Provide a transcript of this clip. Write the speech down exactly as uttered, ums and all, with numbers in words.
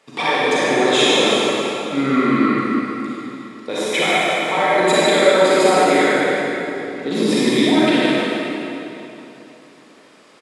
Pirate detector where the ship was. Hmm. Let's try it. Pirate detector, what's inside here? It doesn't seem to be working.